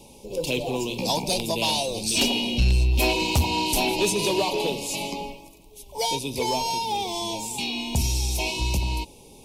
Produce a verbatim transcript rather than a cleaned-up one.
Now take the miles. This is the Rockers. This is the Rockers.